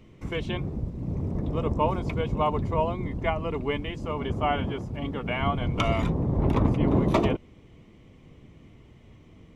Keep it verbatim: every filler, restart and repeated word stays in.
Fishing, a little bonus fish while we're trolling. It got a little windy, so we decided to just anchor down and uh, see what we can get.